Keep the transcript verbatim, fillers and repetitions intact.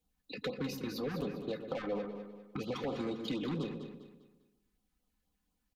Літописні згоди, як правило, знаходили ті люди,